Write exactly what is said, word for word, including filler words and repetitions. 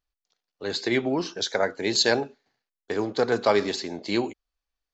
Les tribus es caracteritzen per un territori distintiu i